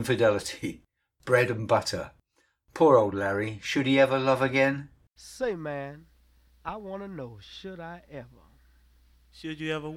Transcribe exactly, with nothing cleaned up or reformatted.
Infidelity. Bread and butter. Poor old Larry. Should he ever love again? Say, man, I want to know, should I ever? Should you ever